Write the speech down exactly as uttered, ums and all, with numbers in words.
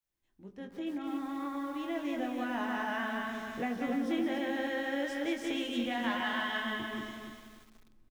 Butatzino bidali daua, las donzelles te seguiran.